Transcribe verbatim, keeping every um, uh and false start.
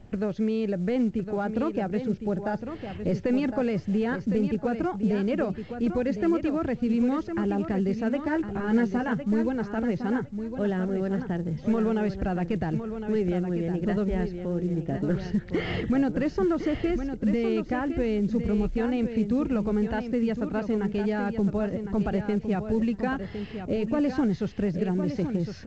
dos mil veinticuatro, que abre sus puertas este miércoles, día veinticuatro de enero. Y por este motivo recibimos a la alcaldesa de Calp, a Ana Sala. Muy buenas tardes, Ana. Hola, muy buenas tardes. Muy buena vesprada, ¿qué tal? Muy bien, muy bien, y gracias por invitarnos. Bueno, tres son los ejes de Calp en su promoción en Fitur, lo comentaste días atrás en aquella comparecencia pública. Eh, ¿Cuáles son esos tres grandes ejes?